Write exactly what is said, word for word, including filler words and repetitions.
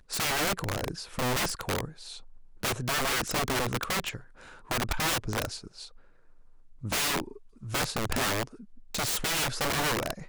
So likewise, from this course, doth deviate something of the creature, who the power possesses, though thus impelled, to swerve some other way,